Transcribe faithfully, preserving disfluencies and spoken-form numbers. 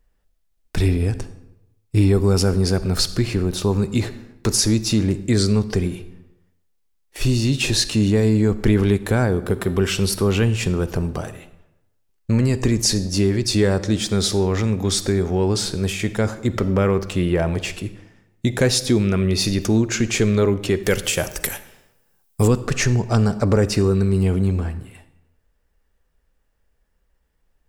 «Привет». Ее глаза внезапно вспыхивают, словно их подсветили изнутри. Физически я ее привлекаю, как и большинство женщин в этом баре. Мне тридцать девять, я отлично сложен, густые волосы, на щеках и подбородке ямочки, и костюм на мне сидит лучше, чем на руке перчатка. Вот почему она обратила на меня внимание.